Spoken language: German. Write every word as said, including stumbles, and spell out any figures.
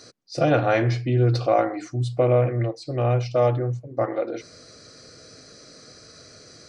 Seine Heimspiele tragen die Fußballer im Nationalstadion von Bangladesch.